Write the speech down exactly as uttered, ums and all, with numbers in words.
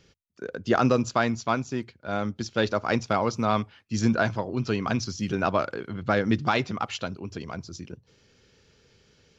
die anderen zweiundzwanzig, äh, bis vielleicht auf ein, zwei Ausnahmen, die sind einfach unter ihm anzusiedeln, aber äh, bei, mit weitem Abstand unter ihm anzusiedeln.